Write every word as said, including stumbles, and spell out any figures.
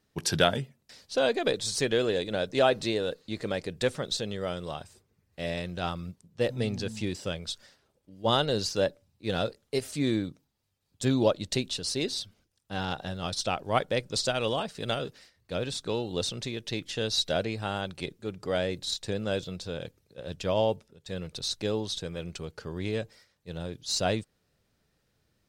today? So I go back to what I said earlier, you know, the idea that you can make a difference in your own life. And um, that means a few things. One is that, you know, if you do what your teacher says, uh, and I start right back at the start of life, you know, go to school, listen to your teacher, study hard, get good grades, turn those into a job, turn into skills, turn that into a career, you know, save.